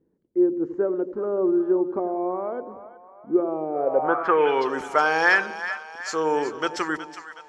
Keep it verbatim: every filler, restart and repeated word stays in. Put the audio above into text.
If the seven of clubs is your card, you are the mental refined. So mental re